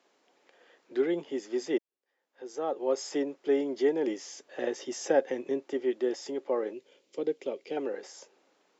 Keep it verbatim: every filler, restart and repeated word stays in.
During his visit, Hazard was seen playing journalist as he sat and interviewed the Singaporean for the club cameras.